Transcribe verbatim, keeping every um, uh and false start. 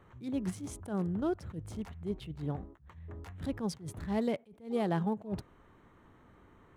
il existe un autre type d'étudiant. Fréquence Mistral est allé à la rencontre